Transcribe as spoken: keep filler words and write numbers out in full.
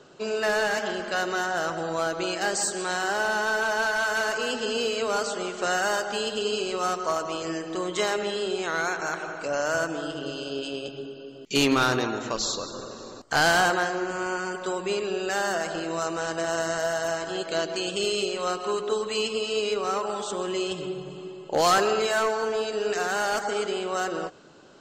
الله كما هو بأسمائه وصفاته وقبلت جميع أحكامه. إيمان مفصل. آمنت بالله وملائكته وكتبه ورسله واليوم الآخر والقيامة